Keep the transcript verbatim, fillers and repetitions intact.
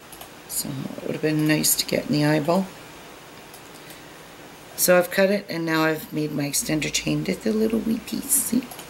So it would have been nice to get in the eyeball. So I've cut it, and now I've made my extender chain into a little wee piece. See?